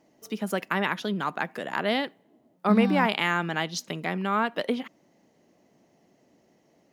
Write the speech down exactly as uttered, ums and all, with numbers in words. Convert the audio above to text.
it's because like I'm actually not that good at it. Or maybe mm. I am and I just think I'm not. But it,